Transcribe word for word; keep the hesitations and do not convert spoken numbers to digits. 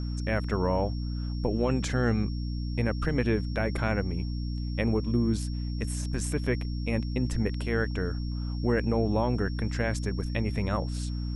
after all, but one term in a primitive dichotomy, and would lose its specific and intimate character were it no longer contrasted with anything else.